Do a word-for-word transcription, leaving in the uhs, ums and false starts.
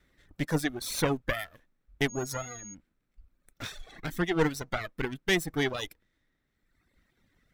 because it was so bad. It was, um, I forget what it was about, but it was basically like,